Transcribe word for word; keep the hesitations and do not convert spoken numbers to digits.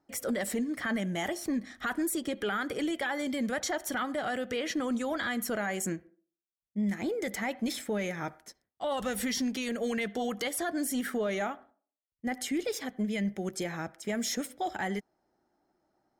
und erfinden keine Märchen. Hatten Sie geplant, illegal in den Wirtschaftsraum der Europäischen Union einzureisen? Nein, das habe ich nicht vorgehabt. Aber fischen gehen ohne Boot, das hatten Sie vor, ja? Natürlich hatten wir ein Boot gehabt. Wir haben Schiffbruch alle.